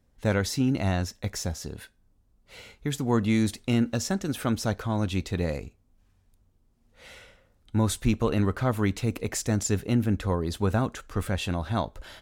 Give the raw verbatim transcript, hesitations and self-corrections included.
that are seen as excessive. Here's the word used in a sentence from Psychology Today. Most people in recovery take extensive inventories without professional help.